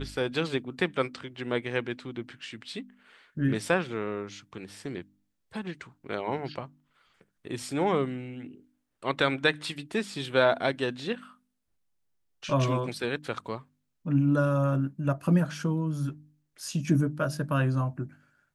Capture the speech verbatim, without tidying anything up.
Ça veut dire que j'ai goûté plein de trucs du Maghreb et tout depuis que je suis petit. Mais Oui. ça, je, je connaissais, mais pas du tout. Mais vraiment pas. Et sinon, euh, en termes d'activité, si je vais à Agadir, tu, tu me Euh, conseillerais de faire quoi? la, la première chose, si tu veux passer, par exemple,